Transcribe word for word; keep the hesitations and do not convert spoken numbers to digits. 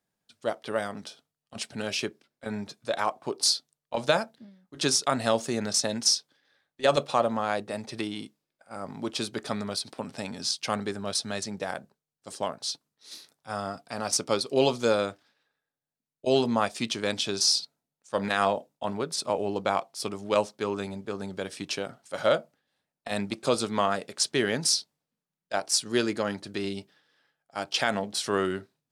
wrapped around entrepreneurship and the outputs of that, mm. which is unhealthy in a sense. The other part of my identity, um, which has become the most important thing, is trying to be the most amazing dad for Florence. Uh, and I suppose all of the, all of my future ventures from now onwards are all about sort of wealth building and building a better future for her. And because of my experience, that's really going to be uh, channeled through